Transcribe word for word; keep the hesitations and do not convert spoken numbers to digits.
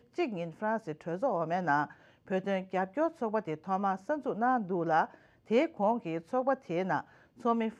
직인 프랑스 퇴소 오면나 표준 갑교 속바티 토마 선주나 누라 대공기 속바티나 소미